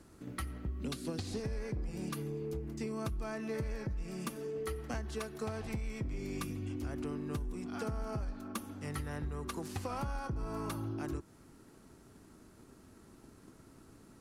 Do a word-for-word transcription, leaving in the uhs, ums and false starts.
No forsake me, Tiwa me, Magic Cody, I don't know we thought, and I know go follow, I know.